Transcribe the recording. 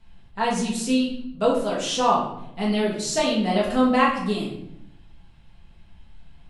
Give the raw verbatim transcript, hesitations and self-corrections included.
As you see, both are sharp, and they're the same that have come back again.